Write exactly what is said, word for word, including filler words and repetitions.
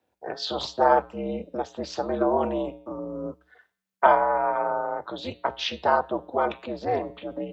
eh, sono stati, la stessa Meloni mh, ha, così, ha citato qualche esempio dei